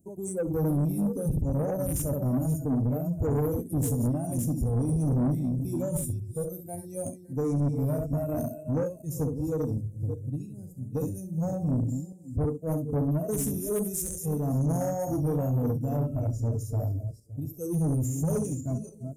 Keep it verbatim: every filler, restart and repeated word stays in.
Y el venimiento es por obra de Satanás con gran poder y señales y prodigios mentirosos, engaño de iniquidad para los que se pierden, doctrinas de demonios, por cuanto no recibieron, dice, el amor de la verdad para ser salvos. Cristo dijo: yo soy el campo.